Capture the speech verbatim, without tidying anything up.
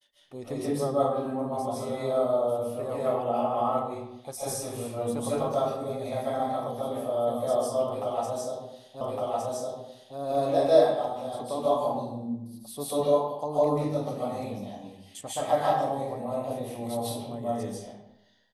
بتمسك بقى بالأمور المصرية أفريقيا والعالم العربي، تحس في الموسيقى بتاعته كده إن هي فعلا حاجة مختلفة، فيها أسرار بيطلع أساسا بيطلع أساسا. آه، الأداء صوت موسيقى من صوت صوته قوي قوي جدا جدا تقنيا، يعني مش مش محتاج محتاج حتى حتى إن هو هو يكون يكون يوصف يوصف مميز مميز يعني. يعني.